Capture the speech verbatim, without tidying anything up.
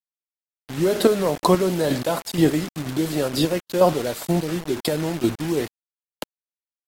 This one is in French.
Lieutenant-colonel d'artillerie, il devient directeur de la fonderie de canons de Douai.